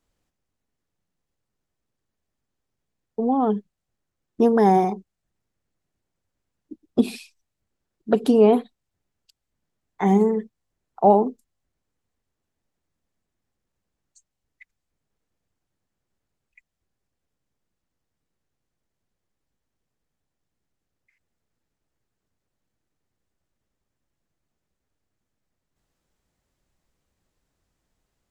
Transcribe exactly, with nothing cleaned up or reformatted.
Đúng rồi, nhưng mà bên kia á, à, ủa,